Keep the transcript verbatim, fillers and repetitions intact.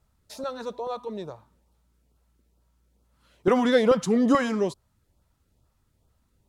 신앙에서 떠날 겁니다. 여러분, 우리가 이런 종교인으로서